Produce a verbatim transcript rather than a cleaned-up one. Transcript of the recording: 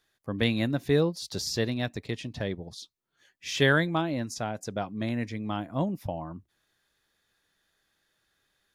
from being in the fields to sitting at the kitchen tables, sharing my insights about managing my own farm